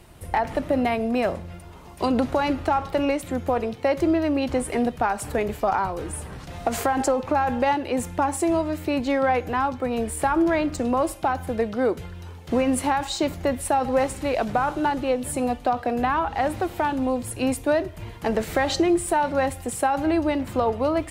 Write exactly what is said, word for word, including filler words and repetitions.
At the Penang Mill, Undu Point topped the list, reporting thirty millimeters in the past twenty-four hours. A frontal cloud band is passing over Fiji right now, bringing some rain to most parts of the group. Winds have shifted southwesterly about Nadi and Singatoka now as the front moves eastward, and the freshening southwest to southerly wind flow will